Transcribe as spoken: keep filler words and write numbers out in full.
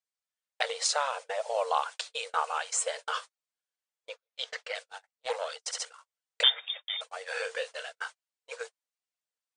Eli saamme olla kiinalaisena niin itkemään, iloitsemaan, käskettämään ja höpeltelemään. Niin